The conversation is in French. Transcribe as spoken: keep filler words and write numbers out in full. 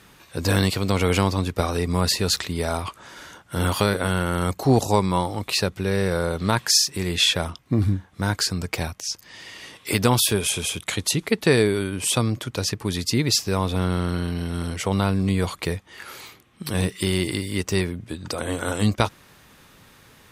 Le dernier écrivain dont j'avais jamais entendu parler, Moacir Scliar, un, re, un court roman qui s'appelait euh, Max et les chats, mm-hmm. Max and the Cats. Et dans ce, ce, cette critique était, euh, somme toute, assez positive, et c'était dans un, un journal new-yorkais. Et, et il était dans une partie